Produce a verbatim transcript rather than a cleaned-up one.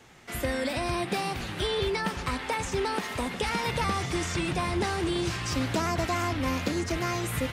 それでいいの、私もだから隠したのに仕方がないじゃない。